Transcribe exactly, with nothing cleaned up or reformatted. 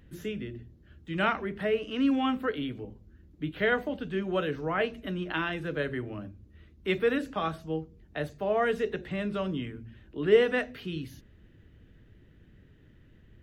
Seated. Do not repay anyone for evil. Be careful to do what is right in the eyes of everyone. If it is possible, as far as it depends on you, live at peace